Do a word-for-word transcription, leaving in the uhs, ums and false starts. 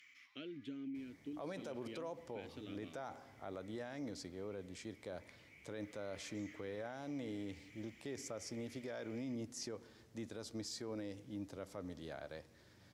Aumenta purtroppo l'età alla diagnosi, che ora è di circa trentacinque anni, il che sta a significare un inizio di trasmissione intrafamiliare.